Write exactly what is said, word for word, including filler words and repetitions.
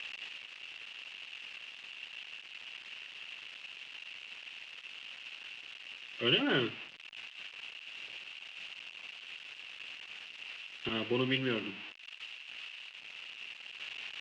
Öyle mi? Ha, bunu bilmiyordum.